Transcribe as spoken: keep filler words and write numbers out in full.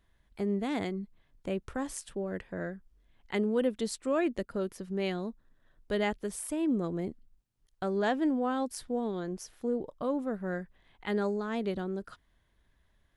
And then they pressed toward her, and would have destroyed the coats of mail, but at the same moment eleven wild swans flew over her and alighted on the